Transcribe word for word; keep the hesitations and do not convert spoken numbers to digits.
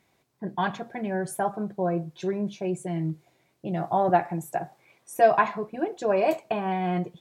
an entrepreneur, self-employed, dream chasing, you know, all of that kind of stuff. So I hope you enjoy it. And